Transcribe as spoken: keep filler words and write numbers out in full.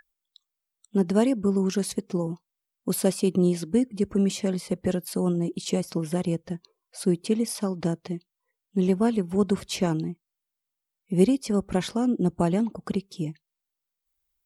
На дворе было уже светло. У соседней избы, где помещались операционная и часть лазарета, суетились солдаты, наливали воду в чаны. Веретьева прошла на полянку к реке.